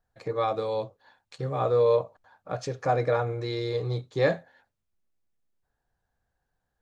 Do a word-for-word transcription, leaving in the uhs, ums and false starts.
che vado che vado a cercare grandi nicchie.